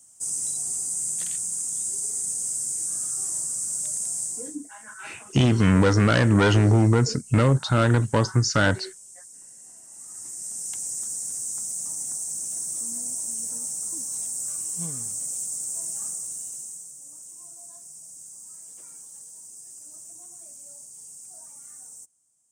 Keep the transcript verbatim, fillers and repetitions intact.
Even with night vision goggles, no target was in sight.